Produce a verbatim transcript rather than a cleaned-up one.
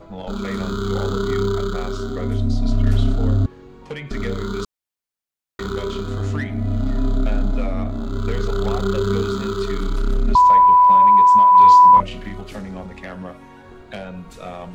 Well, I'll play on to all of you, Advanced brothers and sisters, for putting together this convention for free. And uh, there's a lot that goes into this type of planning. It's not just a bunch of people turning on the camera and um,